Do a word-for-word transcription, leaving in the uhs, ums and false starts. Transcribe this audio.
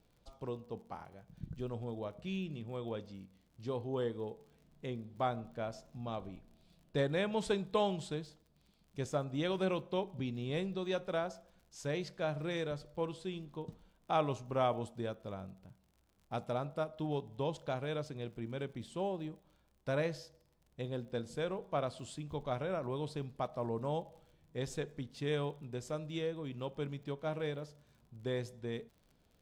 pronto paga. Yo no juego aquí ni juego allí. Yo juego en Bancas Mavi. Tenemos entonces que San Diego derrotó, viniendo de atrás, seis carreras por cinco a los Bravos de Atlanta. Atlanta tuvo dos carreras en el primer episodio, tres en el tercero para sus cinco carreras. Luego se empatalonó ese picheo de San Diego y no permitió carreras desde